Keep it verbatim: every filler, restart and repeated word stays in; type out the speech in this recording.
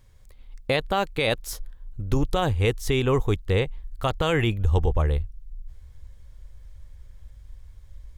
এটা কেটচ্ দুটা হেড ছেইলৰ সৈতে কাটাৰ-ৰিগড্ হ'ব পাৰে।